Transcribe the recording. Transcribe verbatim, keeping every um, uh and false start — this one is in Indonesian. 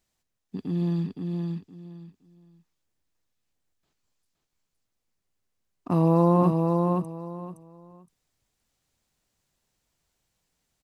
Mm, mm, mm, mm. Oh, oh,